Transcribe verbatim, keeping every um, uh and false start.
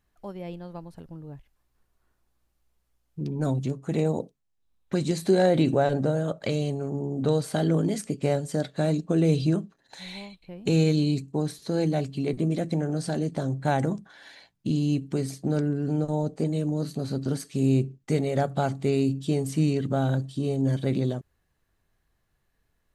¿O de ahí nos vamos a algún lugar? No, yo creo, pues yo estuve averiguando en un- dos salones que quedan cerca del colegio Oh, ok. el costo del alquiler y mira que no nos sale tan caro y pues no, no tenemos nosotros que tener aparte quien sirva, quien arregle la